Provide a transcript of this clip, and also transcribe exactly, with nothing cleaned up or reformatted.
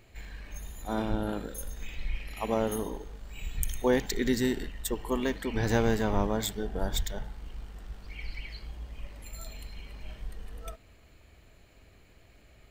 আর আবার wait ADJ চোখ করলে একটু ভেজা ভেজা ভাব আসবে ব্রাশটা।